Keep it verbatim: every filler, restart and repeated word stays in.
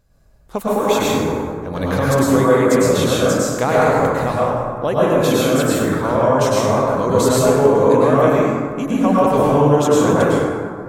Of course you do. And when it comes to great rates insurance, Geico can help. Like insurance for your car, truck, motorcycle, and R V. Need help with homeowners or renters?